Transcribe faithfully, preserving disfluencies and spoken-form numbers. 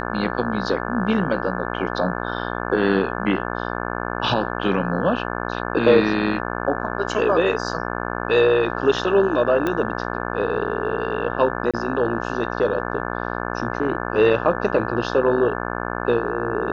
mi yapamayacak mı bilmeden oturtan e, bir halk durumu var. Evet. E, o konuda çok haklısın. E, Kılıçdaroğlu'nun adaylığı da bir tık e, halk nezdinde olumsuz etki yarattı. Çünkü e, hakikaten Kılıçdaroğlu e,